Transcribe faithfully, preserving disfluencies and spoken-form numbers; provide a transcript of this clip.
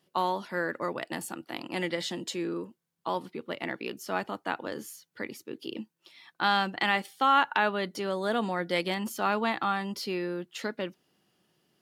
all heard or witnessed something in addition to all of the people they interviewed. So I thought that was pretty spooky. Um, and I thought I would do a little more digging. So I went on to TripAdvisor